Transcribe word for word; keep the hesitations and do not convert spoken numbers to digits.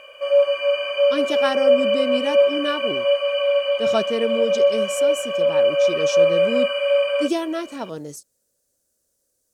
آنکه قرار بود بمیرد او نبود. به خاطر موج احساسی که بر او چیره شده بود دیگر نتوانست